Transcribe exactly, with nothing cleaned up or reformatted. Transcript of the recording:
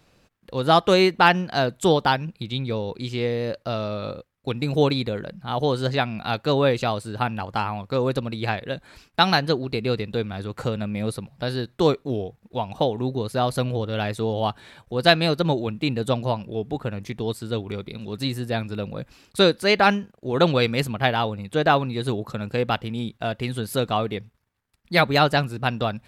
我知道对一般呃做单已经有一些呃稳定获利的人啊，或者是像啊、呃、各位小老师和老大哦，各位这么厉害的人，当然这 五点六 点对你们来说可能没有什么，但是对我往后如果是要生活的来说的话，我在没有这么稳定的状况，我不可能去多吃这五六点，我自己是这样子认为，所以这一单我认为没什么太大问题，最大问题就是我可能可以把停利呃停损设高一点。要不要这样子判断？